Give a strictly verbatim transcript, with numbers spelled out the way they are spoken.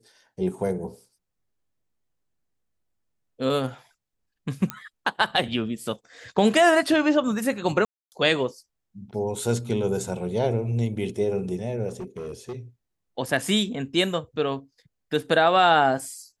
el juego. Ugh. Ubisoft. ¿Con qué derecho Ubisoft nos dice que compremos juegos? Pues es que lo desarrollaron, invirtieron dinero, así que sí. O sea, sí, entiendo, pero tú esperabas.